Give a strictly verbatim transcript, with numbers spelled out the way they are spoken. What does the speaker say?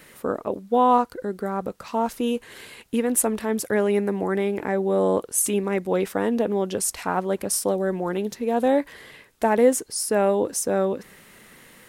for a walk or grab a coffee. Even sometimes early in the morning, I will see my boyfriend and we'll just have like a slower morning together. That is so, so